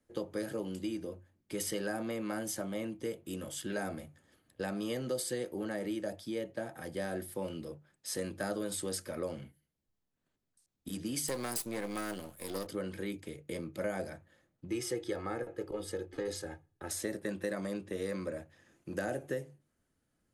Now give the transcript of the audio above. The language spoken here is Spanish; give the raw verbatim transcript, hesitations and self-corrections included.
perro hundido que se lame mansamente y nos lame, lamiéndose una herida quieta allá al fondo, sentado en su escalón. Y dice más mi hermano, el otro Enrique, en Praga, dice que amarte con certeza, hacerte enteramente hembra, darte